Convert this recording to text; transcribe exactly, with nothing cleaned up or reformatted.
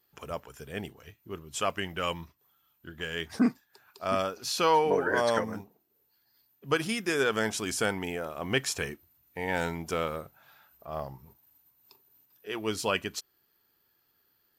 put up with it anyway. He would have been, stop being dumb. You're gay. uh, so, um, but he did eventually send me a, a mixtape, and uh, um, it was like it's